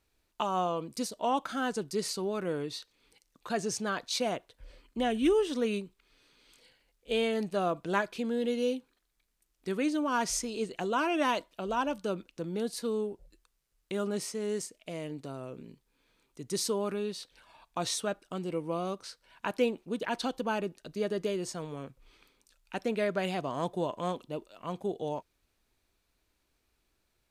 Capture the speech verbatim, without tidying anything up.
um, just all kinds of disorders because it's not checked. Now, usually in the Black community, the reason why I see is a lot of that, a lot of the, the mental illnesses and um, the disorders are swept under the rugs. I think we, I talked about it the other day to someone. I think everybody have an uncle or aunt, that uncle or